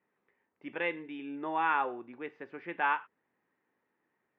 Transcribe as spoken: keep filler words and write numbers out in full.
ti prendi il know-how di queste società